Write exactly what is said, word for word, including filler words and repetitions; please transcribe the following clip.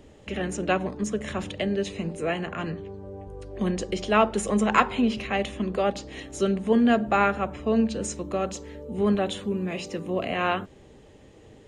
Grenze. Und da, wo unsere Kraft endet, fängt seine an. Und ich glaube, dass unsere Abhängigkeit von Gott so ein wunderbarer Punkt ist, wo Gott Wunder tun möchte, wo er